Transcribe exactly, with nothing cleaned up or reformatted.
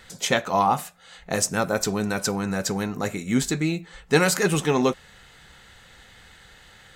check off as now that's a win, that's a win, that's a win, like it used to be, then our schedule's going to look